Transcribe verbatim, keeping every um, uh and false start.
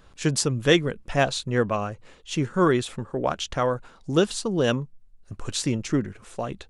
Should some vagrant pass nearby, she hurries from her watchtower, lifts a limb, and puts the intruder to flight.